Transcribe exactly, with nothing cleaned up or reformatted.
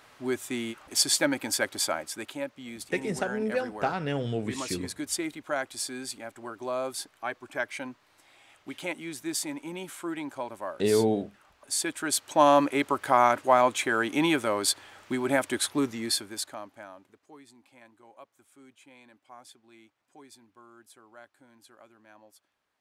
with the systemic insecticides. They can't be used anywhere and everywhere. Tem quem sabe inventar, né, um novo estilo. We must use good safety practices. You have to wear gloves, eye protection. We can't use this in any fruiting cultivars. Eu Citrus, plum, apricot, wild cherry, any of those, we would have to exclude the use of this compound. The poison can go up the food chain and possibly poison birds or raccoons or other mammals.